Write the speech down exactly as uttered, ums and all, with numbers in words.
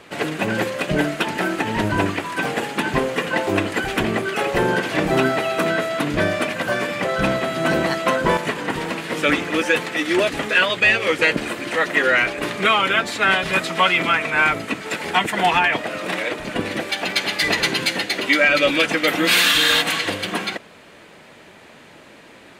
So was it you up from Alabama, or was that just the truck you're at? No, that's uh, that's a buddy of mine. Uh, I'm from Ohio. Okay. Do you have a much of a group?